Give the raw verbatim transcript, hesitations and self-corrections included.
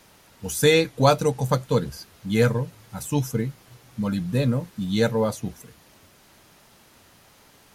Posee cuatro cofactores: hierro, azufre, molibdeno y hierro-azufre.